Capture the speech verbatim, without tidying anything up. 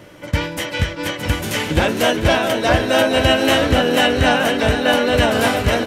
La la la la la la la la la la la la la la.